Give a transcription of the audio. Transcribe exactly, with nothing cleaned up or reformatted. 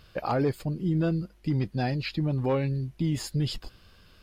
Alle von Ihnen, die mit Nein stimmen wollen, dies nicht.